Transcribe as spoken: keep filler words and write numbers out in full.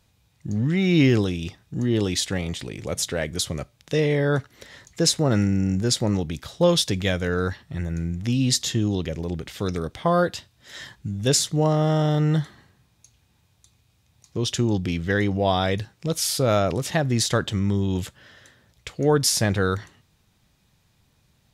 really, really strangely. Let's drag this one up there. This one and this one will be close together, and then these two will get a little bit further apart. This one, those two will be very wide. Let's uh, let's have these start to move towards center.